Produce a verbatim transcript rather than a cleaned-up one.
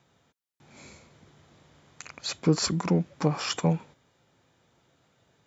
спецгруппа что